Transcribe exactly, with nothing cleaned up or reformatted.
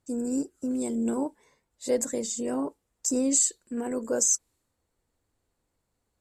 Pini, Imielno, Jedrzejio, Kinj, Malogorsk.